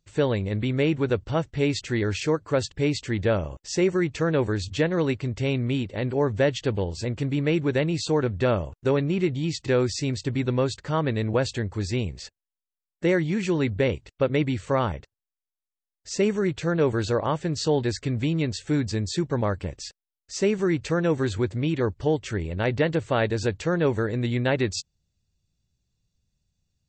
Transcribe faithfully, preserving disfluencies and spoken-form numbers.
filling and be made with a puff pastry or shortcrust pastry dough. Savory turnovers generally contain meat and or vegetables and can be made with any sort of dough, though a kneaded yeast dough seems to be the most common in Western cuisines. They are usually baked, but may be fried. Savory turnovers are often sold as convenience foods in supermarkets. Savory turnovers with meat or poultry and identified as a turnover in the United States.